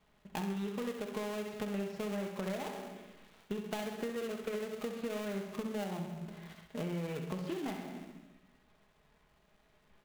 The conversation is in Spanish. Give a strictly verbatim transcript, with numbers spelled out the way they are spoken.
A mi hijo le tocó exponer sobre Corea y parte de lo que él escogió es como eh, cocina.